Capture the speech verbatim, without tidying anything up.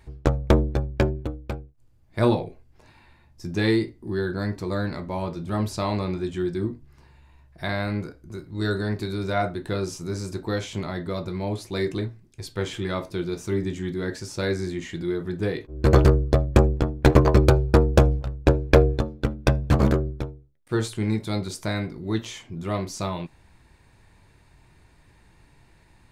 Hello! Today we are going to learn about the drum sound on the didgeridoo, and we are going to do that because this is the question I got the most lately, especially after the three didgeridoo exercises you should do every day. First we need to understand which drum sound.